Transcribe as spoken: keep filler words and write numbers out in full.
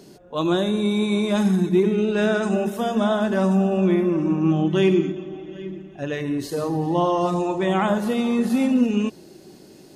ومن يهد الله فما له من مضل أليس الله بعزيز